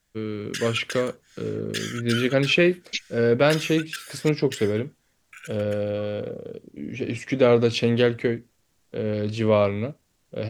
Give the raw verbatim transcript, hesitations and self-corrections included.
Eee, başka, eee, izlenecek, hani, şey, eee, ben şey kısmını çok severim. Eee, şey Üsküdar'da Çengelköy, eee, civarını. Eee